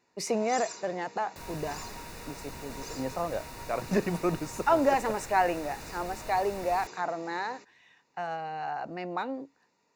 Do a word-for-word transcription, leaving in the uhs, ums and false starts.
Pusingnya ternyata udah di situ gitu. Nyesal nggak karena jadi produser? Oh enggak, sama sekali enggak. Sama sekali enggak karena uh, memang